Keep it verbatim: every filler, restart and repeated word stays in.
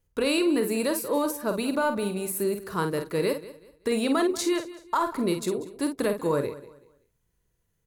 پریم نذیرس اوس حبیبہ بیوی سۭتۍ خانٛدر کٔرِتھ تہٕ یِمن چھِ اکھ نیٚچُو تہٕ ترٛےٚ کورِ۔